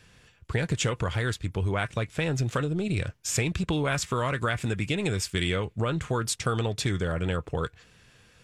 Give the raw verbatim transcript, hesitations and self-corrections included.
Priyanka Chopra hires people who act like fans in front of the media. Same people who asked for autograph in the beginning of this video run towards Terminal two there at an airport.